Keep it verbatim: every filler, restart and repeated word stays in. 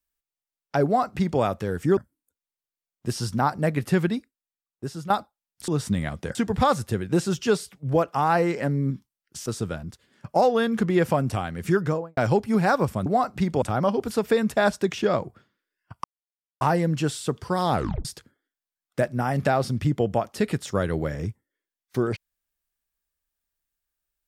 I want people out there, if you're, this is not negativity. This is not listening out there. Super positivity. This is just what I am, this event. All in could be a fun time. If you're going, I hope you have a fun, I want people time. I hope it's a fantastic show. I am just surprised that nine thousand people bought tickets right away for a